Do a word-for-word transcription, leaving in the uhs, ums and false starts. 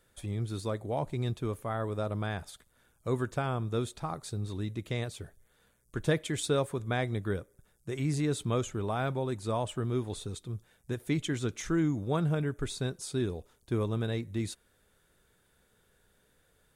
fumes is like walking into a fire without a mask. Over time, those toxins lead to cancer. Protect yourself with MagnaGrip, the easiest, most reliable exhaust removal system that features a true one hundred percent seal to eliminate diesel.